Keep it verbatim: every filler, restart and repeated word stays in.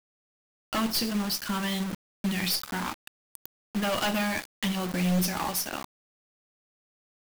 Oats are the most common nurse crop, though other annual grains are also